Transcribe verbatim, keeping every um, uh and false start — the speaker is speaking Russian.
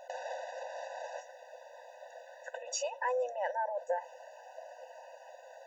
Включи аниме Наруто.